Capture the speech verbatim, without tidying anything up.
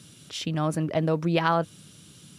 she knows, and, and the reality